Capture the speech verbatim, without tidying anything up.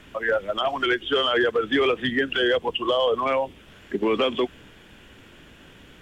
había ganado una elección, había perdido la siguiente, había postulado de nuevo, y por lo tanto